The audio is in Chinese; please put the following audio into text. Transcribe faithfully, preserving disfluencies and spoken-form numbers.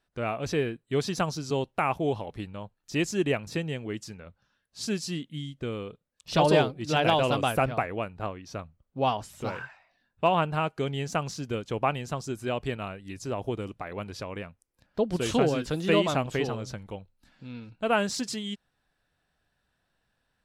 对啊，而且游戏上市之后大获好评哦。截至两千年为止呢，世纪一的销量已经来到了三百万套以上。哇塞！包含它隔年上市的九八年上市的资料片啊，也至少获得了百万的销量，都不错，成绩都非常非常的成功。嗯，那当然世纪一